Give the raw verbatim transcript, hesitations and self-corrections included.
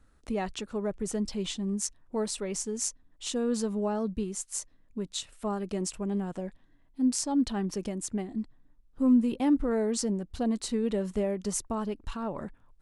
theatrical representations, horse races, shows of wild beasts, which fought against one another, and sometimes against men, whom the emperors in the plenitude of their despotic power